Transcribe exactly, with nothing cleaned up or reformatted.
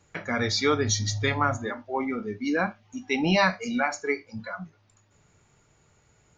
careció de sistemas de apoyo de vida y tenía el lastre en cambio.